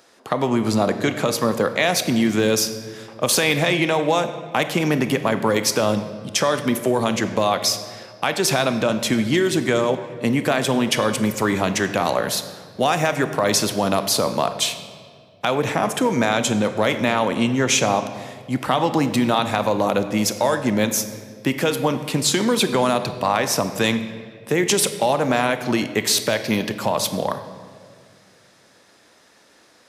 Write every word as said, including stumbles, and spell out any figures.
probably was not a good customer if they're asking you this, of saying, hey, you know what? I came in to get my brakes done. You charged me four hundred bucks. I just had them done two years ago and you guys only charged me three hundred dollars. Why have your prices went up so much? I would have to imagine that right now in your shop, you probably do not have a lot of these arguments, because when consumers are going out to buy something, they're just automatically expecting it to cost more.